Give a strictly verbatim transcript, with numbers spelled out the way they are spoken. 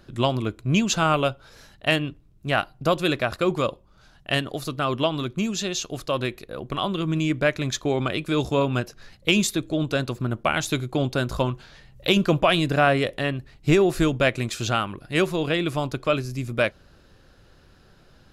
het landelijk nieuws halen. En ja, dat wil ik eigenlijk ook wel. En of dat nou het landelijk nieuws is, of dat ik op een andere manier backlinks score, maar ik wil gewoon met één stuk content of met een paar stukken content gewoon één campagne draaien en heel veel backlinks verzamelen. Heel veel relevante, kwalitatieve backlinks.